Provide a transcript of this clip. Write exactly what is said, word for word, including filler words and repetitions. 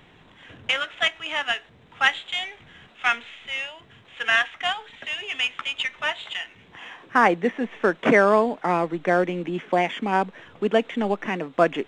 It looks like we have a question from Sue Samasco. Sue, you may state your question. Hi, this is for Carol uh, regarding the flash mob. We'd like to know what kind of budget